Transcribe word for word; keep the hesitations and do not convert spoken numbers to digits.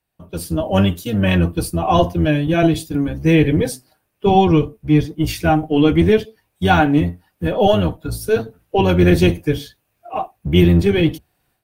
noktasına on iki, M noktasına altı M yerleştirme değerimiz doğru bir işlem olabilir. Yani O noktası olabilecektir. Birinci ve ikinci